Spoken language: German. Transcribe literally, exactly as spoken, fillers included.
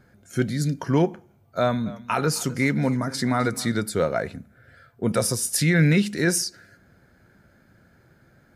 für diesen Club ähm, alles zu geben und maximale Ziele zu erreichen. Und dass das Ziel nicht ist,